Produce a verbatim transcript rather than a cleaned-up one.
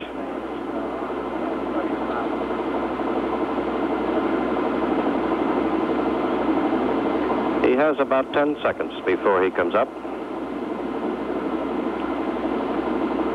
He has about ten seconds before he comes up.